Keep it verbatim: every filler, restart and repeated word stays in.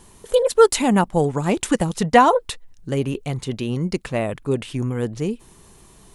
"Things will turn up all right, without a doubt," Lady Enterdean declared good-humouredly.